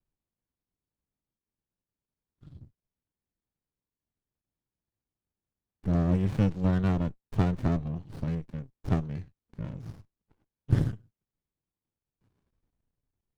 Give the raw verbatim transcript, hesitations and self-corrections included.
No, you should learn how to time travel so you can tell me. Cause